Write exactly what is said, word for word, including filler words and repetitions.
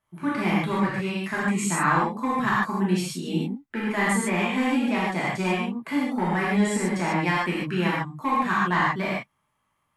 ผู้แทนทั่วประเทศครั้งที่20ของพรรคคอมมิวนิสต์จีนเป็นการแสดงให้เห็นอย่างชัดแจ้งถึงความไม่เนื้อเชื่อใจอย่างเต็มเปี่ยมของพรรครัฐและ